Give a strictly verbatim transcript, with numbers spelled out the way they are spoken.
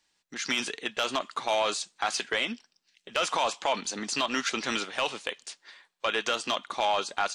which means it does not cause acid rain. It does cause problems. I mean, it's not neutral in terms of health effect, but it does not cause acid